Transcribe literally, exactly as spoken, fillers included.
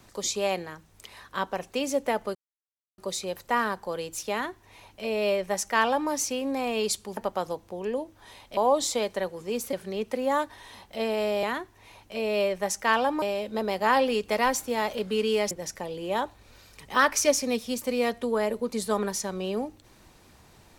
είκοσι ένα. Απαρτίζεται από είκοσι επτά κορίτσια. Ε, δασκάλα μας είναι η Σπουδαία Παπαδοπούλου, ε, ως ε, τραγουδίστρια, ευνήτρια, ε, ε, δασκάλα μας ε, με μεγάλη τεράστια εμπειρία στη δασκαλία, άξια συνεχίστρια του έργου της Δόμνας Σαμίου.